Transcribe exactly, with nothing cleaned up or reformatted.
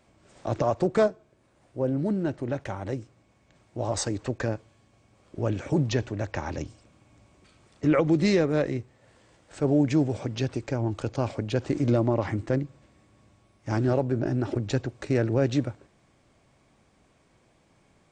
أطعتك والمنة لك علي، وعصيتك والحجة لك علي. العبودية بقى إيه؟ فبوجوب حجتك وانقطاع حجتي إلا ما رحمتني. يعني يا رب، ما أن حجتك هي الواجبة